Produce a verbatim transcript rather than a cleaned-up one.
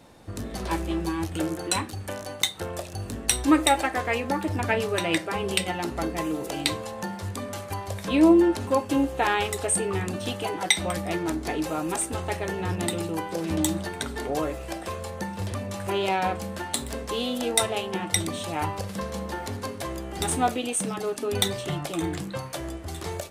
ating mga timpla. Magtataka kayo, bakit nakahiwalay pa? Hindi na lang paghaluin. Yung cooking time kasi ng chicken at pork ay magkaiba. Mas matagal na naluluto yung pork. Kaya, ihiwalay natin siya. Mas mabilis maluto yung chicken.